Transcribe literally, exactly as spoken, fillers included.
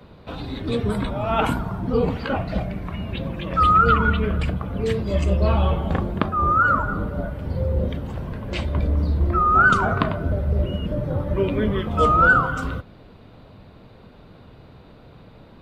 ลูกไม่มีคนเลย